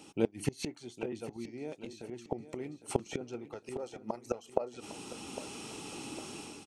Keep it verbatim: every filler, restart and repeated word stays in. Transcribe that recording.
L'edifici existeix avui dia i segueix complint funcions educatives en mans dels pares.